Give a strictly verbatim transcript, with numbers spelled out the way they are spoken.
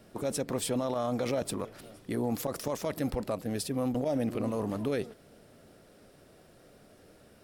Educația profesională a angajaților e un fapt foarte, foarte important. Investim în oameni până la urmă. Doi,